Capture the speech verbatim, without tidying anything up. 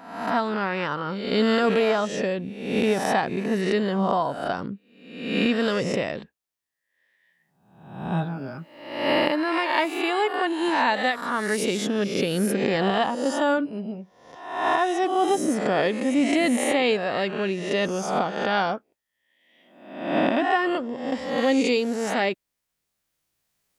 Helen or Ariana. Nobody else should be upset because it didn't involve them, even though it did. I don't know. And then, like, I feel like when he had that conversation with James at the end of the episode, mm-hmm. I was like, well, this is good, because he did say that, like, what he did was fucked up. But then, when James is like,